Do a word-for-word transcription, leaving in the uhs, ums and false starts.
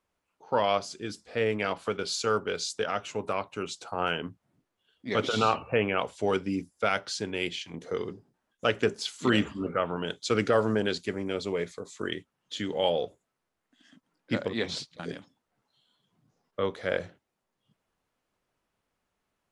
Cross is paying out for the service, the actual doctor's time, yes. but they're not paying out for the vaccination code. Like that's free yeah. from the government. So the government is giving those away for free to all people. Uh, yes, I know. Okay.